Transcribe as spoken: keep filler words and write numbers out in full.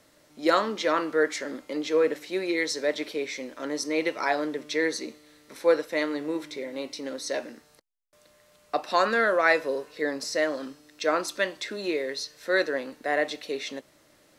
Young John Bertram enjoyed a few years of education on his native island of Jersey before the family moved here in eighteen oh seven. Upon their arrival here in Salem, John spent two years furthering that education.